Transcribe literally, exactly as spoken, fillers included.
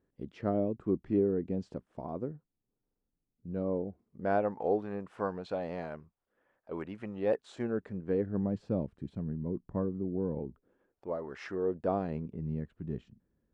A child to appear against a father? No, madam, old and infirm as I am, I would even yet sooner convey her myself to some remote part of the world, though I were sure of dying in the expedition.